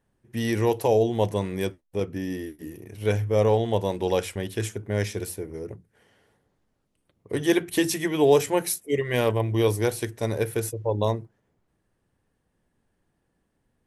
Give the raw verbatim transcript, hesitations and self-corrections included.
Bir rota olmadan ya da bir rehber olmadan dolaşmayı, keşfetmeyi aşırı seviyorum. Öyle gelip keçi gibi dolaşmak istiyorum ya ben bu yaz gerçekten Efes'e falan.